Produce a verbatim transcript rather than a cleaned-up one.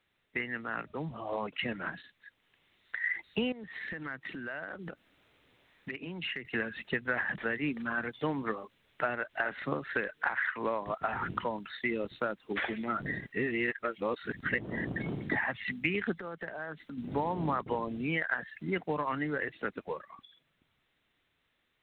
بین مردم حاکم است. این سه مطلب به این شکل است که رهبری مردم را بر اساس اخلاق، احکام، سیاست، حکومت، تطبیق داده است با مبانی اصلی قرآنی و اصالت قرآن.